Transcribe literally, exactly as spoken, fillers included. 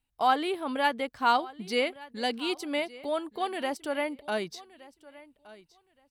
ऑली हमरा देखाउ जे लगीच मे कोन कोन रेस्टोरेंट अछि